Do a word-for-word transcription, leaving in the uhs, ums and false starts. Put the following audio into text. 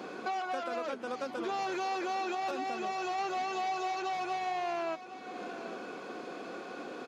Cántalo, cántalo, cántalo. Gol, gol, gol, gol, gol, gol, gol, gol, gol, gol, gol.